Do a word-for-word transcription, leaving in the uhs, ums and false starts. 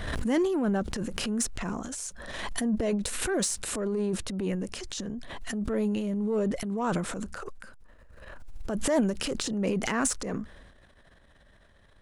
Then he went up to the king's palace, and begged first for leave to be in the kitchen and bring in wood and water for the cook. But then the kitchen maid asked him,